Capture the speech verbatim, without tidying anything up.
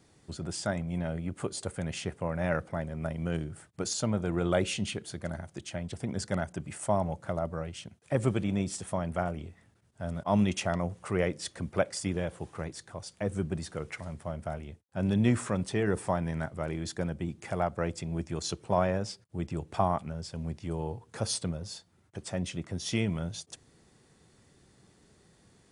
are the same. You know, you put stuff in a ship or an aeroplane and they move, but some of the relationships are going to have to change. I think there's going to have to be far more collaboration. Everybody needs to find value, and omnichannel creates complexity, therefore creates cost. Everybody's got to try and find value. And the new frontier of finding that value is going to be collaborating with your suppliers, with your partners, and with your customers, potentially consumers,